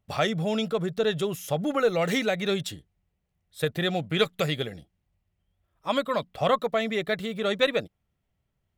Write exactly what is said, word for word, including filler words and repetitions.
ଭାଇଭଉଣୀଙ୍କ ଭିତରେ ଯୋଉ ସବୁବେଳେ ଲଢ଼େଇ ଲାଗିରହିଚି, ସେଥିରେ ମୁଁ ବିରକ୍ତ ହେଇଗଲିଣି । ଆମେ କ'ଣ ଥରକ ପାଇଁ ବି ଏକାଠି ହେଇକି ରହିପାରିବାନି?